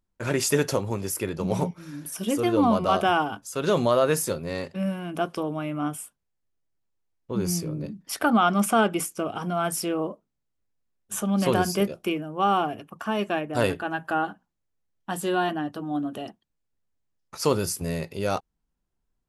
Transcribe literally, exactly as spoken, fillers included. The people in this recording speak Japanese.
がりしてるとは思うんですけれども、うん、それそれでもでもまだ、まだ、それでもまだですよね。うん、だと思います。そううですよね。ん。しかもあのサービスとあの味を、その値段そうです。いやでっていうのは、やっぱ海外ではなはい。かなか味わえないと思うので。そうですね。いや、